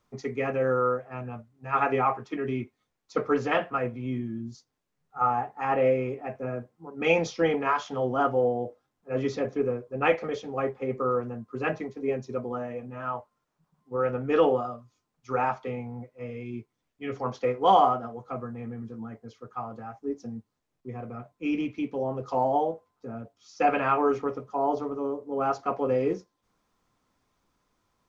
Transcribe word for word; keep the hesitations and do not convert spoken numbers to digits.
together and I've now had the opportunity to present my views uh, at a at the mainstream national level, and as you said, through the, the Knight Commission white paper and then presenting to the N C double A, and now we're in the middle of drafting a uniform state law that will cover name, image, and likeness for college athletes. And we had about eighty people on the call, uh, seven hours worth of calls over the, the last couple of days.